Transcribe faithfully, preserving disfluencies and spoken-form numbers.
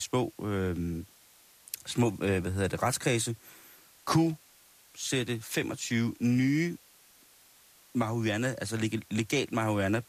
små, øh, små øh, hvad hedder det, retskredse, kunne sætte femogtyve nye marihuana, altså legal marihuana